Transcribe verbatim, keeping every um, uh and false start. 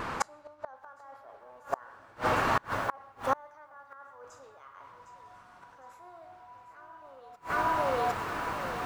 轻轻地放在水面上，你就会看到它浮起来。可是当你当你